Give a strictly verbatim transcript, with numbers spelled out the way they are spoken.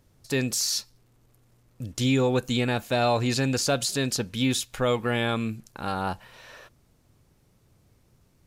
substance deal with the N F L. He's in the substance abuse program. Uh,